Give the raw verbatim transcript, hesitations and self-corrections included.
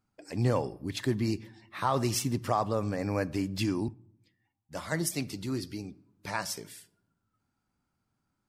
know, which could be how they see the problem and what they do. The hardest thing to do is being passive.